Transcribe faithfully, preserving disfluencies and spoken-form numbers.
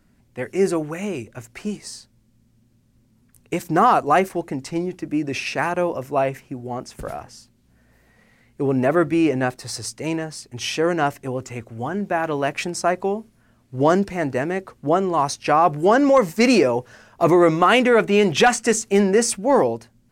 there is a way of peace. If not, life will continue to be the shadow of life He wants for us. It will never be enough to sustain us, and sure enough, it will take one bad election cycle, one pandemic, one lost job, one more video of a reminder of the injustice in this world